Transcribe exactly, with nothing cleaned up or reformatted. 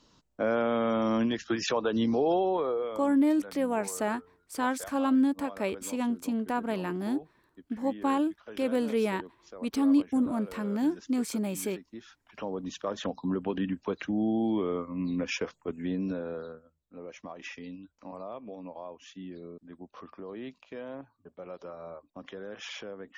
une exposition d'animaux. Kernel ट्रेवार्सआ charge खालामनो थाखाय सिगांथिं दाब्रायलाङो। भ'पाल केभेलरिआ बिथांनि उन उन थांनो नेवसिनायसै। La vache maraîchine. Voilà, bon, on aura aussi euh, des groupes folkloriques, des balades à, en calèche avec